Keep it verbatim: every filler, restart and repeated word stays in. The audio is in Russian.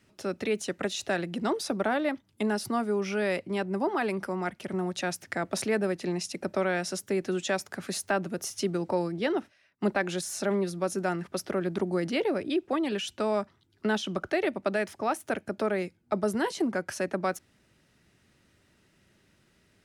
Третье, прочитали геном, собрали, и на основе уже не одного маленького маркерного участка, а последовательности, которая состоит из участков из ста двадцати белковых генов, мы также, сравнив с базой данных, построили другое дерево и поняли, что наша бактерия попадает в кластер, который обозначен как сайтобат.